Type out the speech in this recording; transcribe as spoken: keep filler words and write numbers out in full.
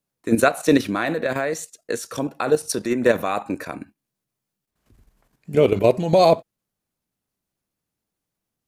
Den Satz, den ich meine, der heißt: Es kommt alles zu dem, der warten kann. Ja, dann warten wir mal ab.